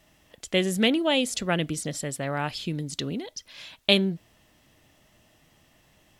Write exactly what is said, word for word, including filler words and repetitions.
There's as many ways to run a business as there are humans doing it. And